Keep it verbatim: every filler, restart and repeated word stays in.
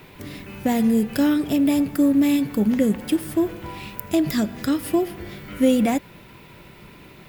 Và người con em đang cưu mang cũng được chúc phúc. Em thật có phúc vì đã